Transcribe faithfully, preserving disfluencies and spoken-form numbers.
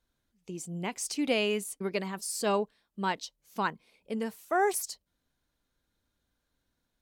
These next two days, we're going to have so much fun. In the first